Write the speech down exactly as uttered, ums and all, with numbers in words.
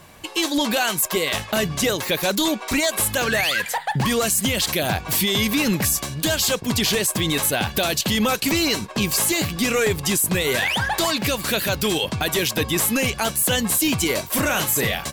И в Луганске отдел Хохаду представляет Белоснежка, Феи Винкс, Даша-путешественница, Тачки Маквин и всех героев Диснея. Только в Хохаду. Одежда Дисней от Сан-Сити, Франция.